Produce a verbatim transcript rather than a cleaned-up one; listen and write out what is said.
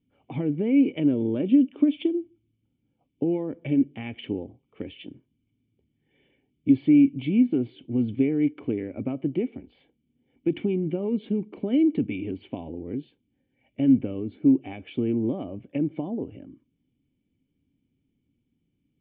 Are they an alleged Christian or an actual Christian? You see, Jesus was very clear about the difference between those who claim to be his followers and those who actually love and follow him.